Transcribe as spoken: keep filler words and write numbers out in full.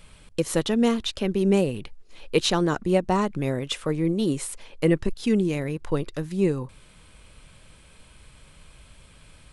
If such a match can be made, it shall not be a bad marriage for your niece in a pecuniary point of view.